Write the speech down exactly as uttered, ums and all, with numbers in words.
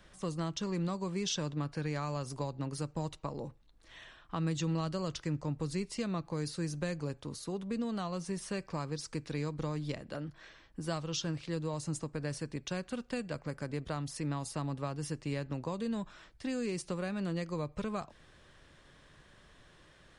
značili mnogo više od materijala zgodnog za potpalu. A među mladalačkim kompozicijama koje su izbegle tu sudbinu nalazi se klavirski trio broj jedan. Završen hiljadu osamsto pedeset četvrte. dakle kad je Brahms imao samo dvadeset jednu godinu, trio je istovremeno njegova prva